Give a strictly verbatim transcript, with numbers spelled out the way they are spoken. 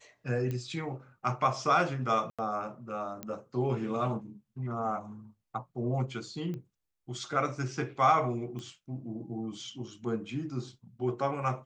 É, eles tinham a passagem da, da, da, da torre lá, onde tinha a, a ponte, assim, os caras decepavam os, os, os bandidos, botavam na